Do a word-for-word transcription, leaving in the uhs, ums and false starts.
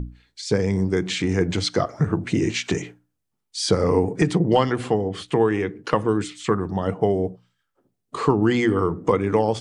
saying that she had just gotten her P H D. So it's a wonderful story. It covers sort of my whole career, but it also